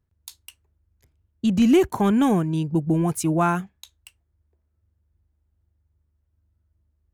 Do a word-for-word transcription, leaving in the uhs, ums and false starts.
Ìdílé kan náà ni gbogbo wọn ti wá.